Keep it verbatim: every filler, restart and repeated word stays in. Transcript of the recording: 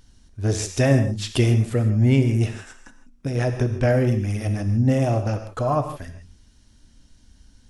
The stench came from me. They had to bury me in a nailed-up coffin.